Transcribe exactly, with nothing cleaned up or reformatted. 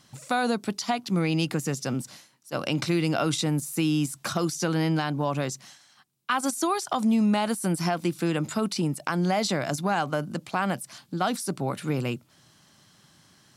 further protect marine ecosystems, so including oceans, seas, coastal and inland waters, as a source of new medicines, healthy food and proteins and leisure as well, the, the planet's life support really.